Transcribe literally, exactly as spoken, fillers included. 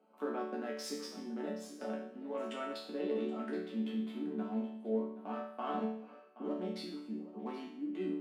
for about the next sixteen minutes. Uh, you want to join us today at eight hundred, two two two, nine four five five. What makes you feel the way you do?